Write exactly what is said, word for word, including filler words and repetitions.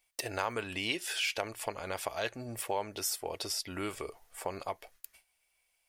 Der Name Lev stammt von einer veralteten Form des Wortes Löwe, von ab.